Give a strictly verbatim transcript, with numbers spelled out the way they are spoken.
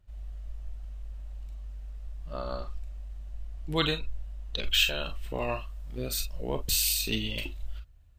uh, boolean texture for this whoopsie.